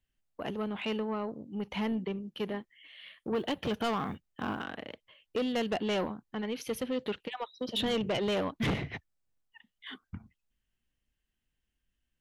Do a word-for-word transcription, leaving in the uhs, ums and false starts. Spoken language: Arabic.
والوانه حلوه ومتهندم كده. والاكل طبعا آه، الا البقلاوه، انا نفسي اسافر تركيا مخصوص عشان البقلاوه.